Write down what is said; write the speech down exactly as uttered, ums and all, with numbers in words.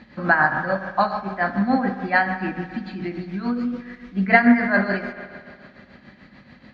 Lombardo ospita molti altri edifici religiosi di grande valore